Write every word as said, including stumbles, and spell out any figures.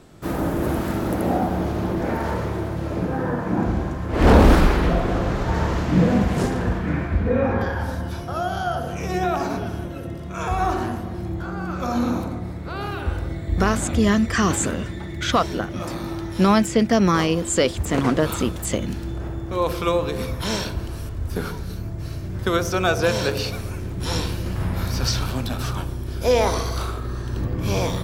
Basquian Castle, Schottland, neunzehnter Mai sechzehnhundertsiebzehn. Oh, Flori, du, du bist unersättlich. Das war wundervoll. Ja, ja.